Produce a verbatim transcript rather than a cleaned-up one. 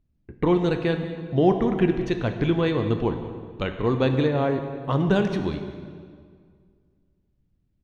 Petrol നിറയ്ക്കാൻ motor ഘടിപ്പിച്ച കട്ടിലുമായി വന്നപ്പോൾ പെട്രോൾ ബങ്കിലെ ആൾ അന്താളിച്ചു പോയി.